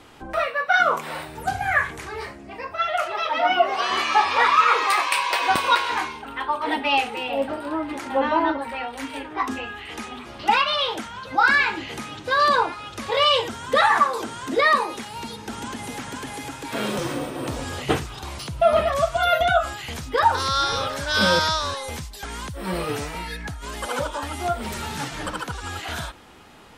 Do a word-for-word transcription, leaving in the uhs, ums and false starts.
Hoy, babaw! Mana? Mana? Nagapalo ka na ako ko na, bebe. Babaw na ko, bebe. Ready? One, two, three, go! Blow! Wala ko palo! Go! Oh, no!